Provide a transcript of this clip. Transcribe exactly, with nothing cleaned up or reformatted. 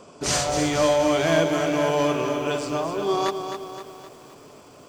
یا ابن الرضا